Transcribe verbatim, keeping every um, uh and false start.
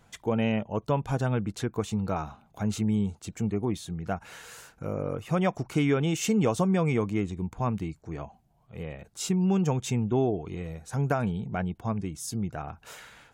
정치권에 어떤 파장을 미칠 것인가 관심이 집중되고 있습니다. 어, 현역 국회의원이 오십육 명이 여기에 지금 포함되어 있고요. 예, 친문 정치인도 예, 상당히 많이 포함되어 있습니다.